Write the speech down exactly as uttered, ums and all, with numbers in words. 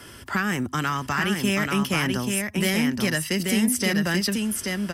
Prime on all body Prime care and candles. Care and then candles. Get a fifteen stem bunch of